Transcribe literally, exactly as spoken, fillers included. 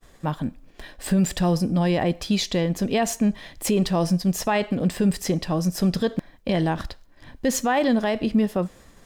machen. fünftausend neue I T-Stellen zum ersten, zehntausend zum zweiten und fünfzehntausend zum dritten. Er lacht. Bisweilen reibe ich mir ver...